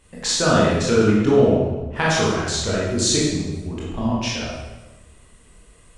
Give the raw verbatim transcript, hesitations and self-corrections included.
Next day at early dawn, Hatteras gave the signal for departure.